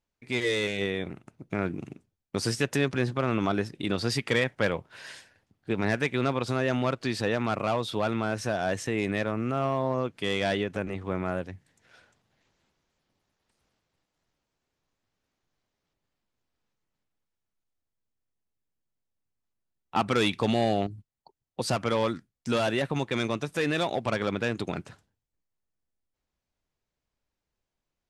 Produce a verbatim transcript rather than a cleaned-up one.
que eh, no sé si has tenido experiencias paranormales y no sé si crees, pero imagínate que una persona haya muerto y se haya amarrado su alma a, esa- a ese dinero. No, qué gallo tan hijo de madre. Ah, pero ¿y cómo? O sea, pero ¿lo darías como que me encontré este dinero o para que lo metas en tu cuenta?